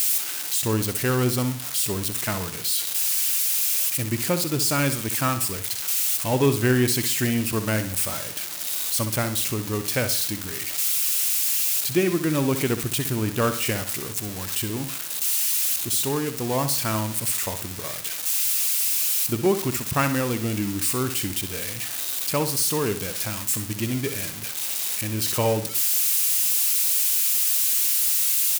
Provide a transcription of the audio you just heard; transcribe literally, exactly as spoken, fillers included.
stories of heroism, stories of cowardice. And because of the size of the conflict, all those various extremes were magnified, sometimes to a grotesque degree. Today we're going to look at a particularly dark chapter of World War Two, the story of the lost town of Trafalgar Broad. The book, which we're primarily going to refer to today, tells the story of that town from beginning to end, and is called